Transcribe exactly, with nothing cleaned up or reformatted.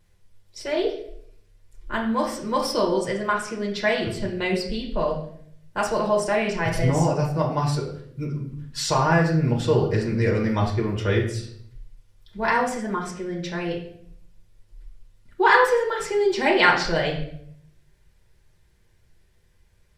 See? And mus- muscles is a masculine trait to most people. That's what the whole stereotype it's is. No, that's not muscle. Size and muscle isn't the only masculine traits. What else is a masculine trait? What else is a masculine trait, actually?